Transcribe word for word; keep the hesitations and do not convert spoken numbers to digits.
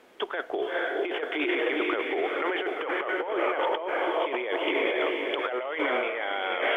Το κακό, η διαπλήθηκε του κακού. Νομίζω ότι το κακό είναι αυτό που κυριαρχεί πλέον. Το καλό είναι μια